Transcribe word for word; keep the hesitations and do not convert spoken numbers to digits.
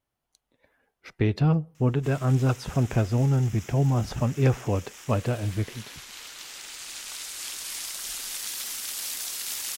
Später wurde der Ansatz von Personen wie Thomas von Erfurt weiterentwickelt.